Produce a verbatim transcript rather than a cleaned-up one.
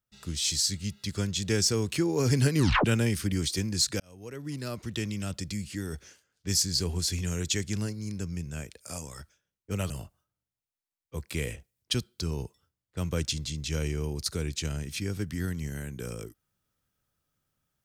くしすぎって感じで、そう、今日は何を知らないふりをしてんですが、What are we not pretending not to do here? This is a Hosohinara checking lightning the midnight hour. 夜中の。OK。ちょっと、乾杯ちんちんじゃよ、お疲れちゃん。If you have a beer in here and, uh,